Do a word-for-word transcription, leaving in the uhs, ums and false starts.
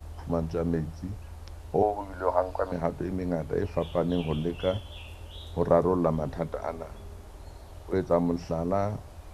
fumantsha metsi o bile ga nkwa mehato e mengata e fapaneng ho leka ho rarolla mathata ana. O etsa mohlala